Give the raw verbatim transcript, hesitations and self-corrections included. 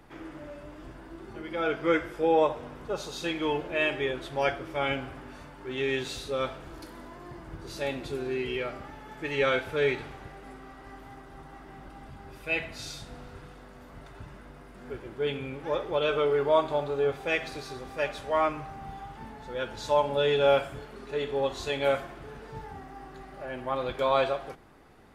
Here we go to group four, just a single ambience microphone we use uh, to send to the uh, video feed. Effects, we can bring wh whatever we want onto the effects. This is effects one, so we have the song leader, keyboard singer, and one of the guys up the